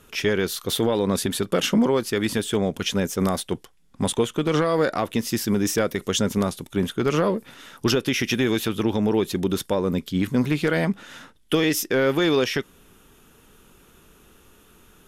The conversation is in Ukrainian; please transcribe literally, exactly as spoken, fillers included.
через скасувало на сімдесят першому році, а в вісімдесят сьомому почнеться наступ Московської держави, а в кінці сімдесятих почнеться наступ Кримської держави. Уже в тисяча чотириста вісімдесят другому році буде спалений Київ Менглі-Гіреєм. Тобто виявилося, що